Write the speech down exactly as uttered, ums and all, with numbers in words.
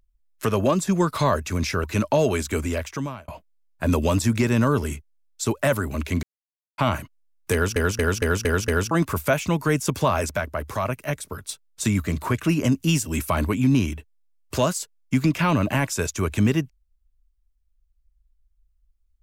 For the ones who work hard to ensure it can always go the extra mile, and the ones who get in early so everyone can go time. There's, there's, there's, there's, there's, there's, bring professional grade supplies backed by product experts so you can quickly and easily find what you need. Plus, you can count on access to a committed